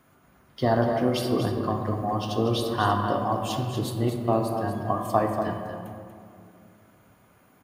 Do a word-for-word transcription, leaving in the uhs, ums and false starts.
Characters who encounter monsters have the option to sneak past them or fight them.